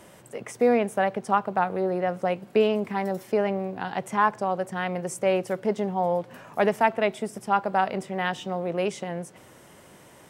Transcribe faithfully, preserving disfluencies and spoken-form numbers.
experience that I could talk about, really, of like being kind of feeling uh, attacked all the time in the States or pigeonholed, or the fact that I choose to talk about international relations.